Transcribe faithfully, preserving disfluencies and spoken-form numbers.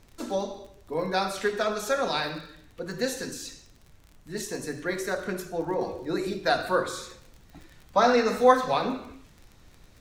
going down straight down the center line, but the distance, the distance, it breaks that principal rule. You'll eat that first. Finally, the fourth one,